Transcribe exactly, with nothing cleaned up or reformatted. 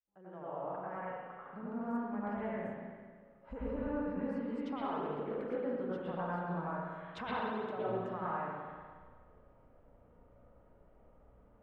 A log? I don't know my parents. Who, who, who's this Charlie? Look at the lunch on Charlie all the time.